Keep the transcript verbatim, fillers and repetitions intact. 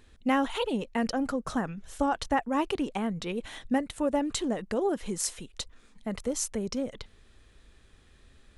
Now Henny and Uncle Clem thought that Raggedy Andy meant for them to let go of his feet, and this they did.